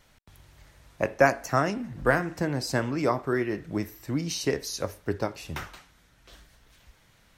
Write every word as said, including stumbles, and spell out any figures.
At that time, Brampton Assembly operated with three shifts of production.